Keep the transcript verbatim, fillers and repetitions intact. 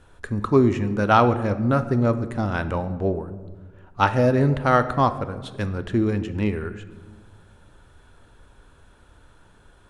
conclusion that I would have nothing of the kind on board. I had entire confidence in the two engineers.